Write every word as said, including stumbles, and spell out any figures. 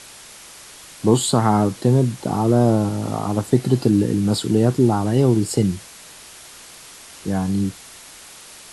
بص، هعتمد على على فكرة ال- المسؤوليات اللي عليا والسن يعني.